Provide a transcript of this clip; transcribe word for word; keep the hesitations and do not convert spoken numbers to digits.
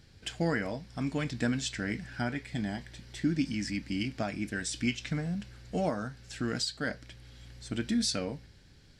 tutorial, I'm going to demonstrate how to connect to the E Z B by either a speech command or through a script. So to do so,